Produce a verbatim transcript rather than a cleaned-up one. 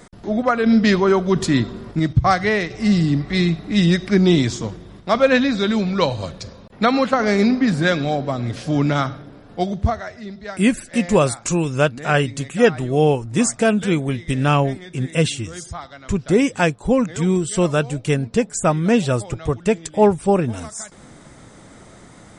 ukuba lembiko yokuthi ngiphake impi iyiqiniso ngabe lelizwe liwumlotha namuhla ke nginibize ngoba ngifuna ukuphaka impi. If it was true that I declared war, this country will be now in ashes. Today I called you so that you can take some measures to protect all foreigners.